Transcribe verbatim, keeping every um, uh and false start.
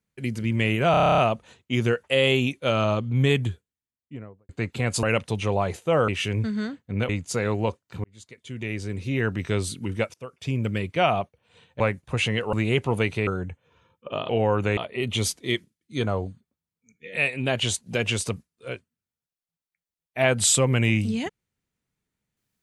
need to be made up. Either a uh, mid, you know, they cancel right up till July third, mm-hmm. and then they say, "Oh, look, can we just get two days in here because we've got thirteen to make up?" Like pushing it the April vacation, uh, or they uh, it just it you know, and that just that just uh, adds so many. Yeah.